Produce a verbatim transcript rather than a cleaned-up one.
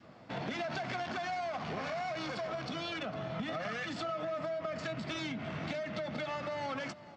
Il attaque à l'intérieur. Oh, il sort le trune. Il est parti sur la roue avant, Max Hemsky. Quel tempérament.